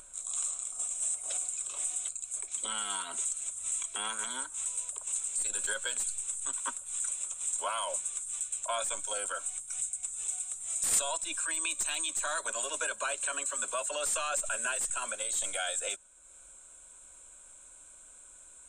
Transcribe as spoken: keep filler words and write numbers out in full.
Mmm. Mm-hmm. See the drippage? Wow. Awesome flavor. Salty, creamy, tangy tart with a little bit of bite coming from the buffalo sauce. A nice combination, guys. A